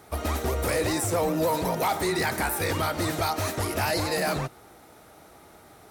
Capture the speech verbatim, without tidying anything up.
Kweli sio uongo, wa pili akasema mimba, ila ile ya